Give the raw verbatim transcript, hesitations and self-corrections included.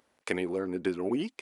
Can he learn it in a week?